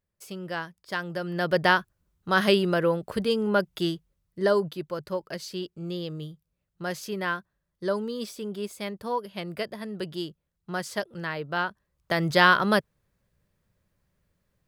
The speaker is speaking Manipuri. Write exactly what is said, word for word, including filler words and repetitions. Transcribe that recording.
ꯁꯤꯡꯒ ꯆꯥꯡꯗꯝꯅꯕꯗ ꯃꯍꯩ ꯃꯔꯣꯡ ꯈꯨꯗꯤꯡꯃꯛꯀꯤ ꯂꯧꯒꯤ ꯄꯣꯠꯊꯣꯛ ꯑꯁꯤ ꯅꯦꯝꯃꯤ, ꯃꯁꯤꯅ ꯂꯧꯃꯤꯁꯤꯡꯒꯤ ꯁꯦꯟꯊꯣꯛ ꯍꯦꯟꯒꯠꯍꯟꯕꯒꯤ ꯃꯁꯛ ꯅꯥꯏꯕ ꯇꯥꯟꯖꯥ ꯑꯃ